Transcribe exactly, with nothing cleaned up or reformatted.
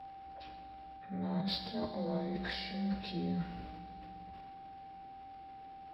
Настя лайк щенки.